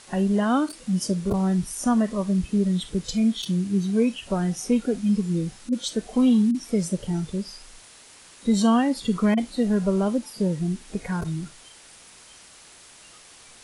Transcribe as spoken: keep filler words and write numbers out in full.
A last and sublime summit of impudence pretension is reached by a secret interview, which the Queen, says the Countess, desires to grant to her beloved servant, the Cardinal.